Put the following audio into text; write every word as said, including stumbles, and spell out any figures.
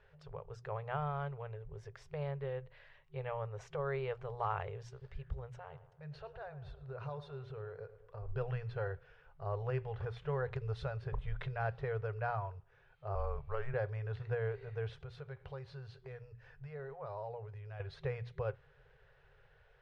to what was going on when it was expanded, you know, and the story of the lives of the people inside. And sometimes the houses or uh, buildings are uh, labeled historic in the sense that you cannot tear them down, uh, right? I mean, isn't there there's specific places in the area, well, all over the United States, but